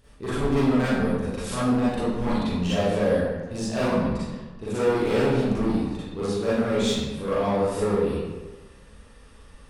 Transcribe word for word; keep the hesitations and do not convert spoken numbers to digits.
It will be remembered that the fundamental point in Javert, his element, the very air he breathed, was veneration for all authority.